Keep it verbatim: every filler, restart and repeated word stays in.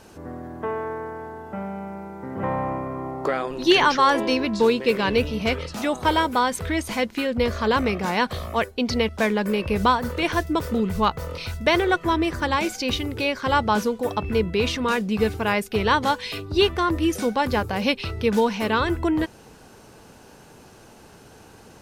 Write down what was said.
ये आवाज डेविड बोई के गाने की है जो खलाबाज क्रिस हेडफील्ड ने खला में गाया और इंटरनेट पर लगने के बाद बेहद मकबूल हुआ। बैनुल-अक़वामी खलाई स्टेशन के खलाबाजों को अपने बेशुमार दीगर फराइज के अलावा ये काम भी सौंपा जाता है कि वो हैरान कुन